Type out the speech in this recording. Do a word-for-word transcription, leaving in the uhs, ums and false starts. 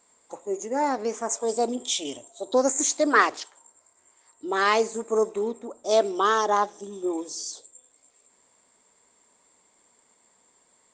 Porque eu digo, ah, ver se as coisas é mentira. Sou toda sistemática. Mas o produto é maravilhoso.